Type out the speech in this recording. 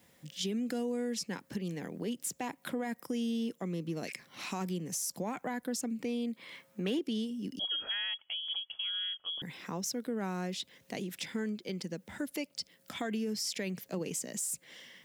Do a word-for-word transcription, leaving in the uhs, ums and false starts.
gym goers not putting their weights back correctly, or maybe like hogging the squat rack or something. Maybe you eat your house or garage that you've turned into the perfect cardio strength oasis.